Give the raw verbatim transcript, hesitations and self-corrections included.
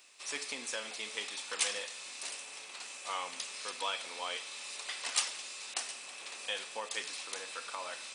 sixteen, seventeen pages per minute um, for black and white, and four pages per minute for color.